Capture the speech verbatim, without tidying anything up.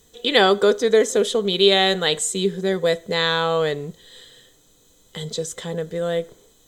you know, go through their social media and like see who they're with now and and just kind of be like,